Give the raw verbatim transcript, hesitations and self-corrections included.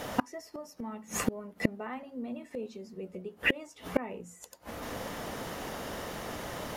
Successful smartphone combining many features with a decreased price.